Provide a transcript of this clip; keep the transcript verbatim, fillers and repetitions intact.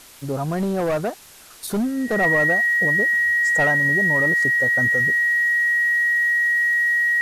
ಒಂದು ರಮಣೀಯವಾದ ಸುಂದರವಾದ ಒಂದು ಸ್ಥಳ ನಿಮಗೆ ನೋಡಲು ಸಿಗ್ತಕ್ಕಂಥದ್ದು.